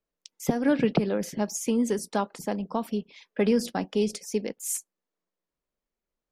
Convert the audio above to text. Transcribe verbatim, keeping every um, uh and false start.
Several retailers have since stopped selling coffee produced by caged civets.